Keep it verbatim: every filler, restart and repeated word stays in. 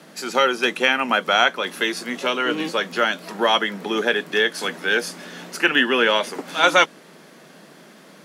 as hard as they can on my back, like facing each other, mm-hmm. and these like giant throbbing blue-headed dicks like this. It's gonna be really awesome. As I